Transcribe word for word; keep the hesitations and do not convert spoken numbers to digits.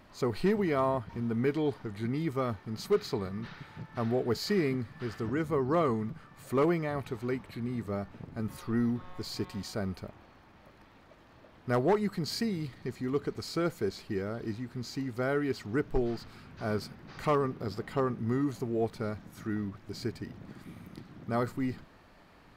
So here we are in the middle of Geneva in Switzerland, and what we're seeing is the River Rhone flowing out of Lake Geneva and through the city centre. Now what you can see if you look at the surface here is you can see various ripples as current as the current moves the water through the city. Now if we